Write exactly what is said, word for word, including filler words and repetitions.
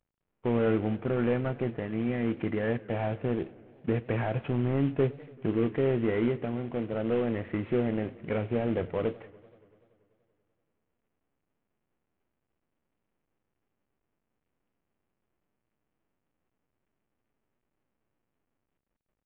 por algún problema que tenía y quería despejarse, despejar su mente. Yo creo que desde ahí estamos encontrando beneficios en el, gracias al deporte.